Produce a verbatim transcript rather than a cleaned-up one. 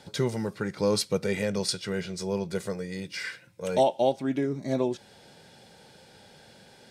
Two of them are pretty close, but they handle situations a little differently each. Like all, all three do handle.